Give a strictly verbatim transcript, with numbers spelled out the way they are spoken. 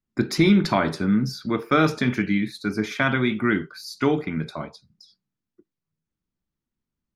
The Team Titans were first introduced as a shadowy group stalking the Titans.